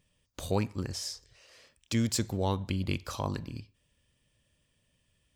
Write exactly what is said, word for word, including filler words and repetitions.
pointless due to Guam being a colony.